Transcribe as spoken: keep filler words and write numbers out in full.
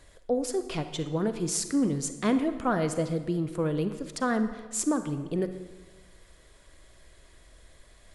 also captured one of his schooners and her prize that had been for a length of time smuggling in the